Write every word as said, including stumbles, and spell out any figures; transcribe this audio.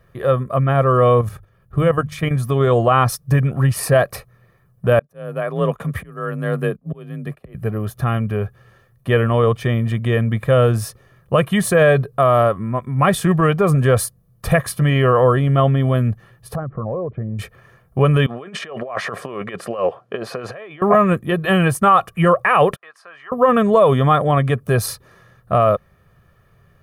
a, a matter of whoever changed the wheel last didn't reset that uh, that little computer in there that would indicate that it was time to get an oil change again. Because, like you said, uh, my, my Subaru, it doesn't just text me or, or email me when it's time for an oil change. When the windshield washer fluid gets low, it says, hey, you're running, and it's not, you're out. It says, you're running low. You might want to get this uh,